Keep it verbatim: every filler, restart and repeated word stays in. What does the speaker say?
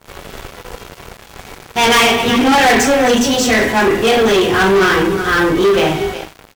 And I, you can order a Tivoli t-shirt from Italy online on eBay.